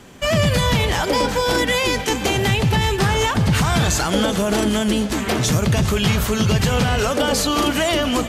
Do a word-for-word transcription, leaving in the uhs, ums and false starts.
सामना घर ननी झरका खुली फुल गजरा लगा सुरे